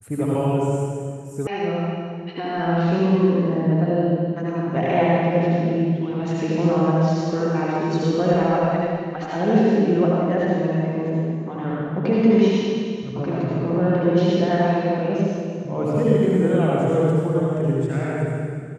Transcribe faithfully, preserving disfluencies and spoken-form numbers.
مفيدة خالص. سيب- ايوه. انا عارفين ان بدل ما تبقى قاعد كده في البيت وماسك تليفون وعمال تسكرول على الفيس وتضيع وقتك، ما استغلش الوقت ده في انك تنزل. وانا ممكن تمشي، ممكن تخرج تمشي، ده حاجه كويسه. ما هو سيب كده دليل على شوية، بس خدها ما تكلمش عادي.